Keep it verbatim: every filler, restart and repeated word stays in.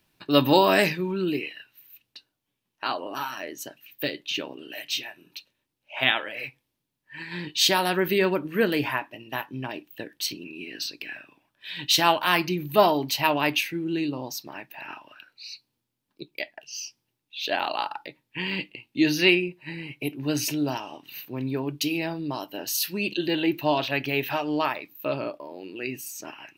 The boy who lived. How lies have fed your legend, Harry. Shall I reveal what really happened that night thirteen years ago? Shall I divulge how I truly lost my powers? Yes, shall I? You see, it was love when your dear mother, sweet Lily Potter, gave her life for her only son.